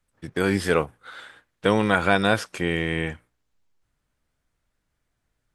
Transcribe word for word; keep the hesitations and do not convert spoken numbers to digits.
Si te soy sincero, tengo unas ganas que